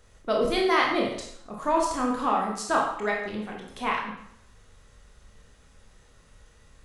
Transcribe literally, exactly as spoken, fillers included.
But within that minute, a crosstown car had stopped directly in front of the cab.